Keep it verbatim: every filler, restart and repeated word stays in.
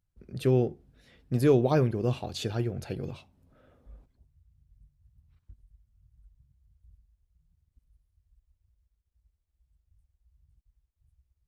就你只有蛙泳游得好，其他泳才游得好。